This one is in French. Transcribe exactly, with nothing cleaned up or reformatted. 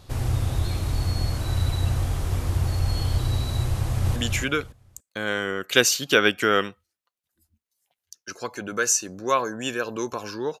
Habitude, heu, classique avec, hem, je crois que de base c'est boire huit verres d'eau par jour.